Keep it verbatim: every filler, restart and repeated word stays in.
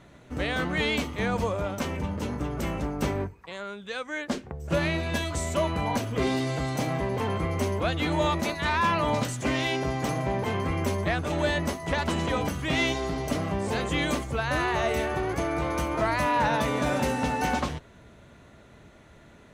Mary ever, and everything looks so complete when you're walking out on the street and the wind catches your feet, sends you flying, crying.